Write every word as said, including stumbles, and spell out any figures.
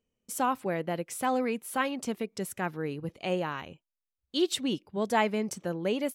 software that accelerates scientific discovery with A I. Each week, we'll dive into the latest